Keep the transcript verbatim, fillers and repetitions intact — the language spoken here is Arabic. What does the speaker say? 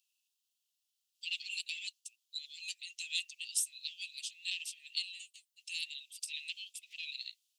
انا بقول لك اهوت، انا بقول لك انت بعت لي اصلا الاول عشان نعرف ايه اللي انت الفصل النبوي في المره اللي جايه.